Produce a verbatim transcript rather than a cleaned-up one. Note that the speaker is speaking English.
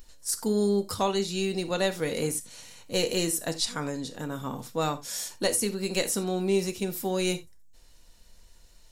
school, college, uni, whatever it is, it is a challenge and a half. Well, let's see if we can get some more music in for you.